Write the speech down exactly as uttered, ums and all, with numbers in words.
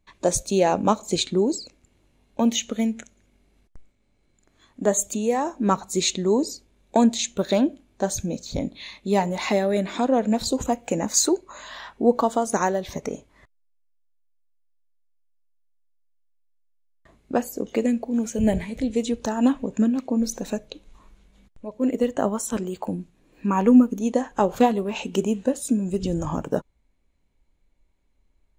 Das Tier macht sich los und springt. Das Tier macht sich los und springt das Mädchen. يعني الحيوان حرر نفسه، فك نفسه وقفز على الفتاة. بس وبكده نكون وصلنا لنهاية الفيديو بتاعنا، واتمنى تكونوا استفدتوا واكون قدرت اوصل ليكم معلومة جديدة او فعل واحد جديد بس من فيديو النهاردة.